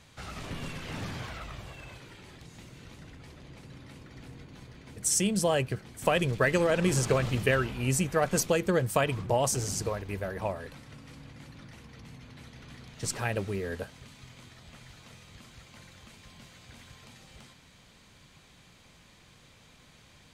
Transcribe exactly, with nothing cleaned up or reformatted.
It seems like fighting regular enemies is going to be very easy throughout this playthrough, and fighting bosses is going to be very hard. Just kind of weird.